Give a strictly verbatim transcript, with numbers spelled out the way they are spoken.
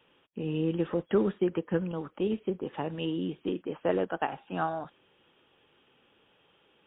Et les photos, c'est des communautés, c'est des familles, c'est des célébrations.